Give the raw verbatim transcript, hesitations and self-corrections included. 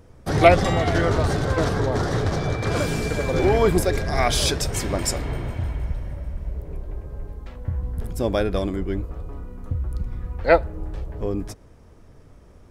Bleib nochmal für das Treffrohr. Oh, ich muss weg. Ah, shit, zu langsam. Jetzt sind wir beide down im Übrigen. Ja. Und